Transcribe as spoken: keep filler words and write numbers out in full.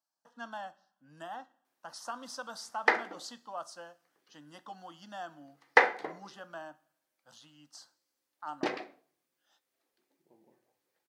řekneme ne, tak sami sebe stavíme do situace, že někomu jinému můžeme říct ano.